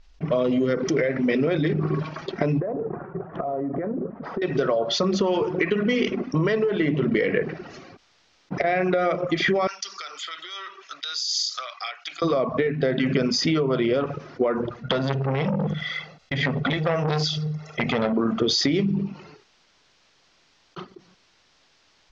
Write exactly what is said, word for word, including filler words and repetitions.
uh, you have to add manually, and then uh, you can save that option, so it will be manually it will be added. And uh, if you want to configure this uh, article update, that you can see over here, what does it mean? If you click on this, you can able to see